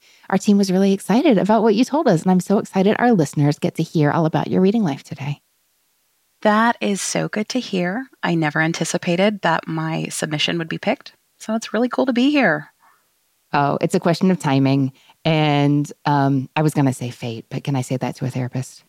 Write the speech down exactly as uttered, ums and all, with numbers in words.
Our team was really excited about what you told us, and I'm so excited our listeners get to hear all about your reading life today. That is so good to hear. I never anticipated that my submission would be picked, so it's really cool to be here. Oh, it's a question of timing. And um, I was going to say fate, but can I say that to a therapist?